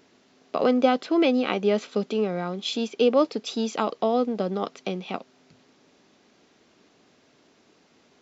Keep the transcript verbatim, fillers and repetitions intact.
But when there are too many ideas floating around, she is able to tease out all the knots and help.